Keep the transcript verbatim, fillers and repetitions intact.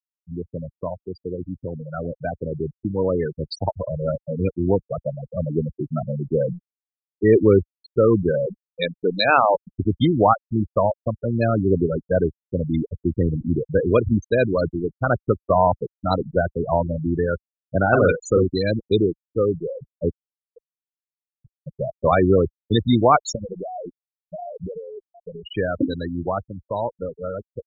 I'm just going to soft this the way he told me. And I went back and I did two more layers of salt on it, and it worked like I'm like, oh my goodness, it's not any good. It was so good. And so now, because if you watch me salt something now, you're going to be like, that is going to be, I can't even eat it. But what he said was, it kind of cooks off. It's not exactly all going to be there. And I let it soak in. It is so good. It's, like that. So I really, and if you watch some of the guys uh, that, are, that are chefs and then you watch them salt, they're like,